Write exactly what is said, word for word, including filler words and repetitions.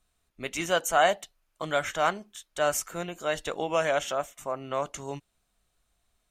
Mit dieser Zeit unterstand das Königreich der Oberherrschaft von Nothum.